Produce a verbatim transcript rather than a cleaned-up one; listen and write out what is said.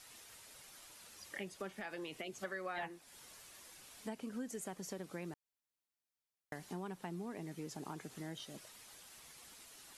Thanks so much for having me. Thanks, everyone. Yeah. That concludes this episode of Grey Matter. I want to find more interviews on entrepreneurship.